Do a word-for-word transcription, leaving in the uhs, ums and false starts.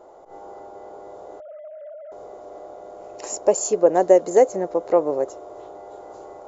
спасибо надо обязательно попробовать